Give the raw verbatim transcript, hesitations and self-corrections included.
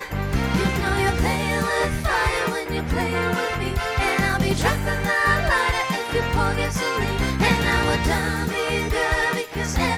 You know you're playing with fire when you're playing with me, and I'll be dropping that lighter if you pour gasoline. And I will dumb you, girl, because